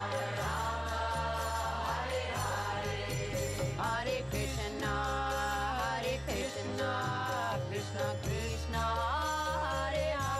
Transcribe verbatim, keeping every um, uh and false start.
Krishna Krishna Hare Hare